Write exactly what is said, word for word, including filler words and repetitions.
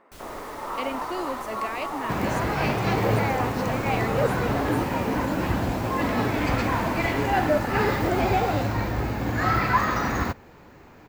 It includes a guide map